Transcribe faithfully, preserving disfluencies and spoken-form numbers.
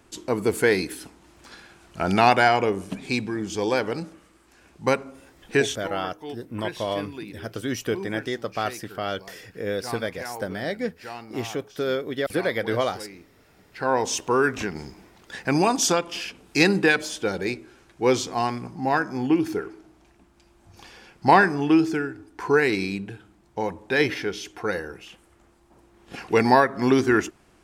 of the faith, uh, not out of Hebrews eleven, but operának a, hát az őstörténetét a Parsifal szövegezte meg, és ott ugye az öregedő halász. Charles Spurgeon. And one such in-depth study was on Martin Luther. Martin Luther prayed audacious prayers. When Martin Luther